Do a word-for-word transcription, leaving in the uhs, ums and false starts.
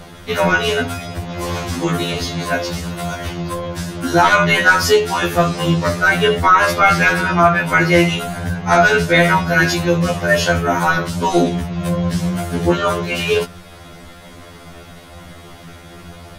ginawa niya for the exercise. लाभ देना से कोई फर्क नहीं पड़ता। ये पांच बार डायग्राम में पड़ जाएगी। अगर बैंड ऑफ कराची के ऊपर प्रेशर रहा तो उन लोगों के लिए